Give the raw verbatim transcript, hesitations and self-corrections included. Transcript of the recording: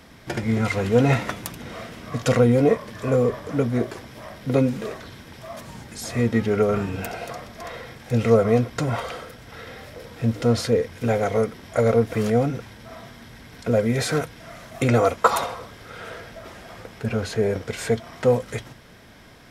pequeños rayones. Estos rayones lo, lo que donde se deterioró el, el rodamiento, entonces la agarró, agarró el piñón a la pieza y la marcó, pero se ve en perfecto estado.